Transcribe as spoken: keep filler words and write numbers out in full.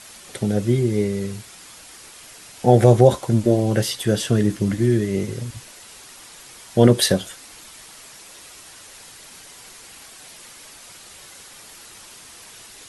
à ton avis, et on va voir comment la situation elle évolue et on observe.